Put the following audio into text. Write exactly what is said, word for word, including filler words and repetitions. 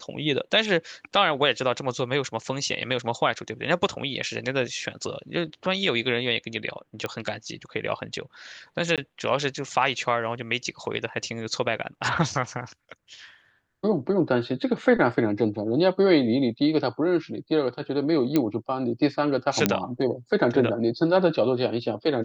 同意的。但是当然我也知道这么做没有什么风险，也没有什么坏处，对不对？人家不同意也是人家的选择。就万一有一个人愿意跟你聊，你就很感激，就可以聊很久。但是主要是就发一圈，然后就没几个回的，还挺有挫败感的。不用不用担心，这个非常非常正常。人家不愿意理你，第一个他不认识你，第二个他觉得没有义务去帮你，第三个他很忙，对吧？非常正常。你从他的角度讲一想，非常。